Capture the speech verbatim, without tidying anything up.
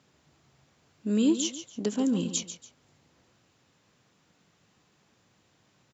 меч два меч